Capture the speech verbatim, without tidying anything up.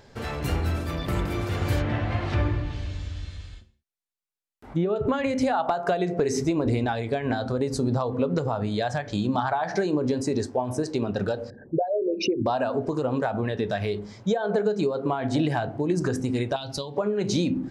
यवतमाळ येथे आपत्कालीन परिस्थितीमध्ये नागरिकांना त्वरित सुविधा उपलब्ध व्हावी यासाठी महाराष्ट्र इमर्जन्सी रिस्पॉन्स सिस्टीम अंतर्गत डायल एकशे बारा उपक्रम राबविण्यात येत आहे। या अंतर्गत यवतमाळ जिल्ह्यात पोलीस गस्तीकरिता चौपन्न जीप